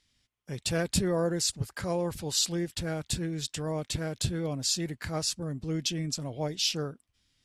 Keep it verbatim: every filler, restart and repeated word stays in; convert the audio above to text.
A tattoo artist with colorful sleeve tattoos draw a tattoo on a seated customer in blue jeans and a white shirt.